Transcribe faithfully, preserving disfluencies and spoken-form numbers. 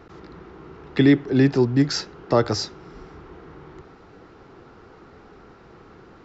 клип литл биг такос